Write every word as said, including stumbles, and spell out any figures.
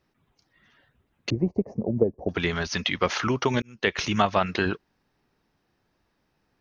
Die wichtigsten Umweltprobleme sind die Überflutungen, der Klimawandel